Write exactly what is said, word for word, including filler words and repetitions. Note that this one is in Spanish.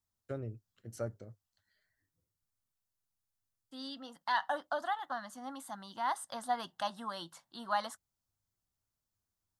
Shonen, exacto. Sí, mis, ah, o- otra recomendación de mis amigas es la de Kaiju ocho. Igual es